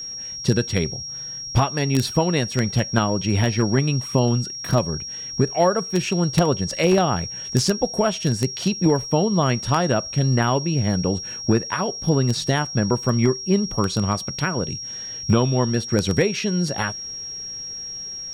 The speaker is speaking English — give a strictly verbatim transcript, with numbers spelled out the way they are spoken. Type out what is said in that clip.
to the table. Popmenu's phone answering technology has your ringing phones covered. With artificial intelligence, A I, the simple questions that keep your phone line tied up can now be handled without pulling a staff member from your in-person hospitality. No more missed reservations,